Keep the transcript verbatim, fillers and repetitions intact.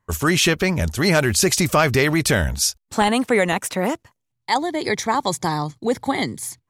for free shipping and three sixty-five day returns. Planning for your next trip? Elevate your travel style with Quince.